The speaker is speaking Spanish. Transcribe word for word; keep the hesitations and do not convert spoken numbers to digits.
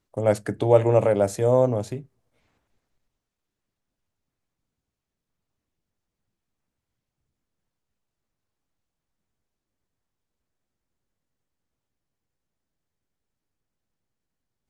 con las que tuvo alguna relación o así.